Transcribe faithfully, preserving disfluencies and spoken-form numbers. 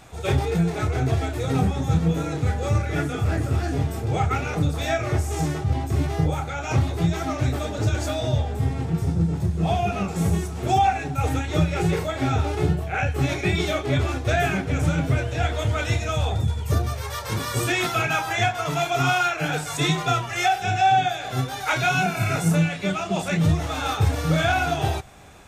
Ojalá tus fierros, ojalá tus fierros, rico muchacho. Hola, cuarenta señores, así juega el tigrillo que mantea, que serpentea con peligro. Simba la aprieta, va a volar, Simba apriétele, agárrase que vamos en curva.